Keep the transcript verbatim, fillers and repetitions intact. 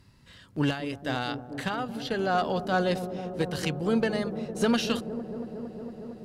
אולי את הקו של האות א' ואת החיבורים ביניהם, זה מה ש...